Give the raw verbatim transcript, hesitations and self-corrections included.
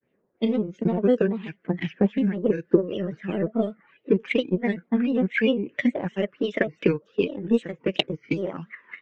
and then it's never gonna happen, especially when you assume it was horrible. You treat even, I mean, you treat, because F Y Ps are still here, and this is to get the feel.